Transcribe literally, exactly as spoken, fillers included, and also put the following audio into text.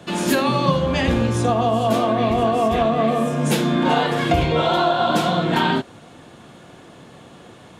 So many songs, but people not.